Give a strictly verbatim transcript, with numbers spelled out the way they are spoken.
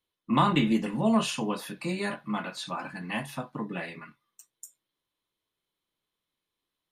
Moandei wie der wol in soad ferkear, mar dat soarge net foar problemen.